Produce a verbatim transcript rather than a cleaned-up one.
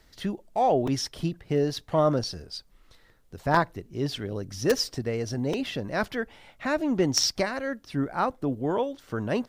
to always keep his promises. The fact that Israel exists today as a nation, after having been scattered throughout the world for